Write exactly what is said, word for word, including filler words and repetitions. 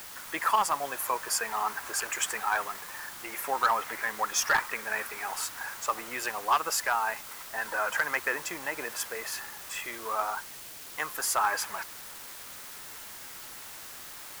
Because I'm only focusing on this interesting island, the foreground was becoming more distracting than anything else. So I'll be using a lot of the sky and uh, trying to make that into negative space to uh, emphasize my